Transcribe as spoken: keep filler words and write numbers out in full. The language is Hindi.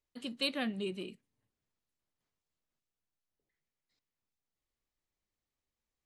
कितनी ठंडी थी।